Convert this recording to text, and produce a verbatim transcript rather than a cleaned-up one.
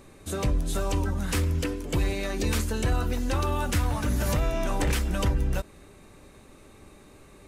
So, so, way I used to love you, no, no, no, no, no, no.